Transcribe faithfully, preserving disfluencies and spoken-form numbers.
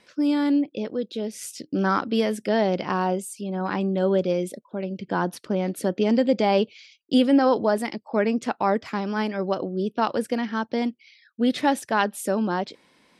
plan, it would just not be as good as, you know, I know it is according to God's plan. So at the end of the day, even though it wasn't according to our timeline or what we thought was going to happen, we trust God so much.